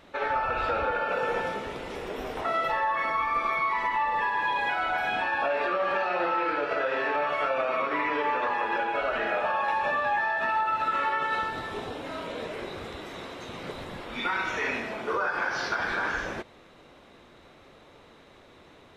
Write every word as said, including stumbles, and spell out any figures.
にばん線ドアが閉まります。